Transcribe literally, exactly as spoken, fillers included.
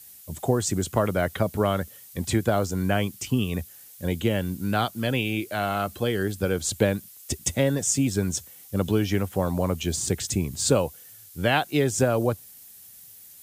Of course, he was part of that Cup run in two thousand nineteen. And again, not many uh, players that have spent t- ten seasons in a Blues uniform, one of just sixteen. So that is uh, what